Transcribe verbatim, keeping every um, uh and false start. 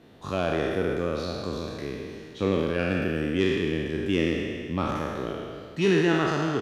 Jaria, todas esas cosas que son lo que realmente me divierte y me entretiene más que actuar. ¿Tienes ya más amigos?